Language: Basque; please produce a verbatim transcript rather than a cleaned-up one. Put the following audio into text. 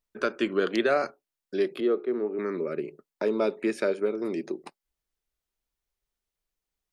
Etatik begira, lekioke mugimenduari, hainbat pieza ezberdin ditu.